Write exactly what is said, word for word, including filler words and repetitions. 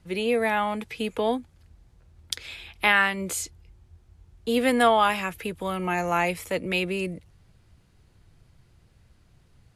around people. And even though I have people in my life that maybe